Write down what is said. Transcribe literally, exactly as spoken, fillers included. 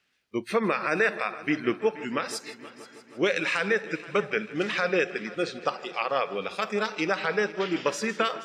دونك فما علاقه بين لو بور دو ماسك والحالات تتبدل من حالات اللي تنجم تعطي اعراض ولا خطره الى حالات تولي بسيطه